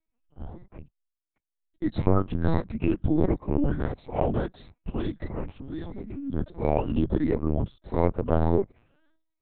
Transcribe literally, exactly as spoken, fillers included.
Um, it's hard to not to get political when that's all that's played constantly on the news. That's all anybody ever wants to talk about.